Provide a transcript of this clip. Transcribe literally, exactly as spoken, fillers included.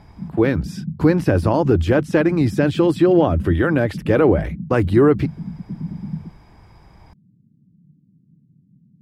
Quince. Quince has all the jet-setting essentials you'll want for your next getaway, like European...